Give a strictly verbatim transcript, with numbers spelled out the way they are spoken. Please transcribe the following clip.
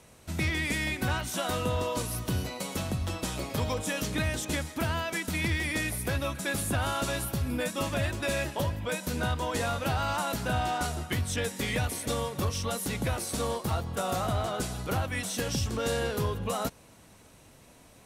I nažalost, dugo ćeš greške praviti, sve dok te savest ne dovede opet na moja vrata. Biće ti jasno, došla si kasno, a tad pravit ćeš me od blata.